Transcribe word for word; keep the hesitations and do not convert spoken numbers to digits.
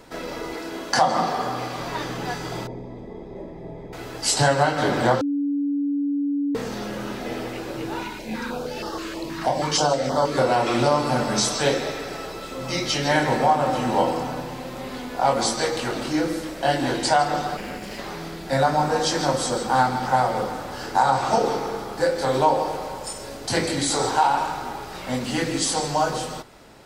Come. Stay rented, yep. I want y'all to know that I love and respect each and every one of you all. I respect your gift and your talent. And I'm gonna let you know, sir, I'm proud of you. I hope that the Lord take you so high and give you so much